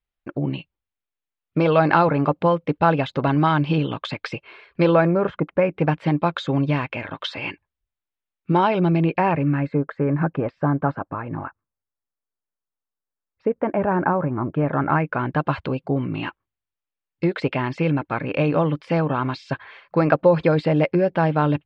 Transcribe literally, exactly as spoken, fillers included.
Uni. Milloin aurinko poltti paljastuvan maan hillokseksi, milloin myrskyt peittivät sen paksuun jääkerrokseen. Maailma meni äärimmäisyyksiin hakiessaan tasapainoa. Sitten erään auringonkierron aikaan tapahtui kummia. Yksikään silmäpari ei ollut seuraamassa, kuinka pohjoiselle yötaivaalle